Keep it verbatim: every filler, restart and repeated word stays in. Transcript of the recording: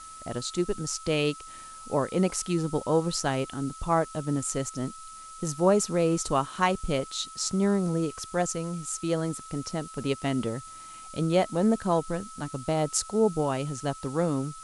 at a stupid mistake or inexcusable oversight on the part of an assistant, his voice raised to a high pitch, sneeringly expressing his feelings of contempt for the offender, and yet when the culprit, like a bad schoolboy, has left the room,